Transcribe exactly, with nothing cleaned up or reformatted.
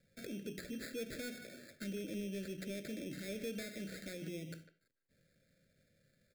und Betriebswirtschaft an den Universitäten in Heidelberg und Freiburg.